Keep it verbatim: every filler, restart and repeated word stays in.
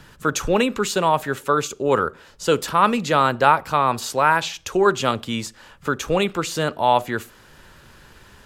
for twenty percent off your first order. So TommyJohn.com slash tour junkies for twenty percent off your